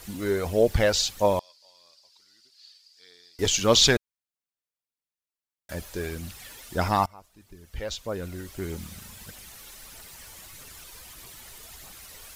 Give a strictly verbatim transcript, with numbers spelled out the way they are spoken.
øh, hårde pas og, og, og løbe. Jeg synes også selv, at øh, jeg har haft et øh, pas, hvor jeg løb øh,